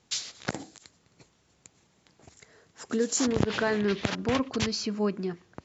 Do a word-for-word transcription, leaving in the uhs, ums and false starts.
включи музыкальную подборку на сегодня